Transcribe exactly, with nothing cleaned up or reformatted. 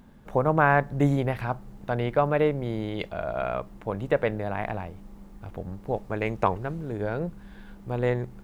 ผลออกมาดีนะครับตอนนี้ก็ไม่ได้มีผลที่จะเป็นเนื้อร้ายอะไรครับผมพวกมะเร็งต่อมน้ำเหลืองมะเร็ง